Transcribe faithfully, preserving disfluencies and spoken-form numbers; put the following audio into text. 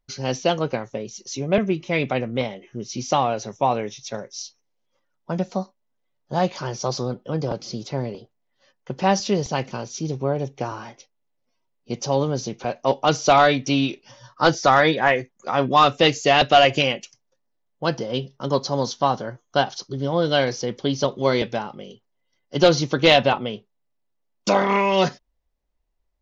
has a sad look on her face. So you remember being carried by the man who she saw as her father returns. Wonderful. An icon is also a window to eternity. Could pass through this icon, see the word of God. He told him as they press. Oh, I'm sorry, D. I'm sorry. I I want to fix that, but I can't. One day, Uncle Tomo's father left, leaving only a letter to say, "Please don't worry about me. And don't you forget about me."